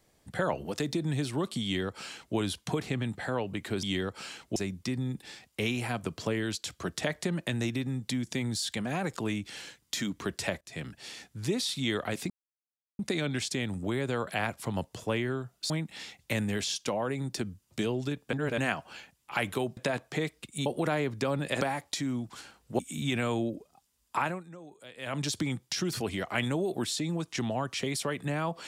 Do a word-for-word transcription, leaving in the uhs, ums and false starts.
peril. What they did in his rookie year was put him in peril because year they didn't A, have the players to protect him, and they didn't do things schematically to protect him. This year, I think they understand where they're at from a player point, and they're starting to build it better. Now, I go with that pick. What would I have done back to, you know, I don't know. I'm just being truthful here. I know what we're seeing with Jamar Chase right now